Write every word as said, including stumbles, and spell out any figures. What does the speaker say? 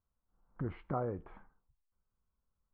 Gestalt